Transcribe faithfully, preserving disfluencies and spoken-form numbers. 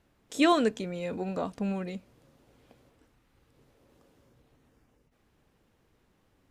귀여운 느낌이에요, 뭔가, 동물이.